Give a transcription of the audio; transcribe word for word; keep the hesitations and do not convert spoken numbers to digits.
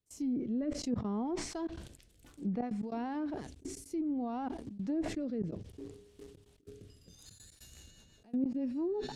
Si l'assurance d'avoir six mois de floraison. Amusez-vous